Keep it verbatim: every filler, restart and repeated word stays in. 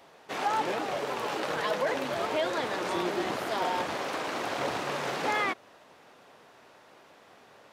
Uh, we're killing them on this. Uh,